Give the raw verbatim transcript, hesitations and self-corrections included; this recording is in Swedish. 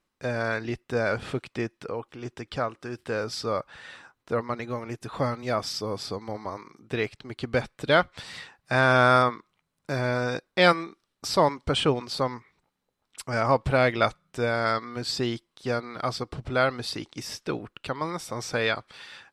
eh, lite fuktigt och lite kallt ute, så drar man igång lite skön jazz och så mår man direkt mycket bättre. Eh, eh, en sån person som eh, har präglat eh, musiken, alltså populärmusik i stort kan man nästan säga,